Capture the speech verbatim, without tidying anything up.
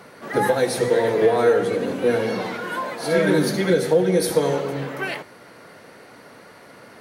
device with all the wires in it. Yeah, yeah. Steven is, Steven is holding his phone.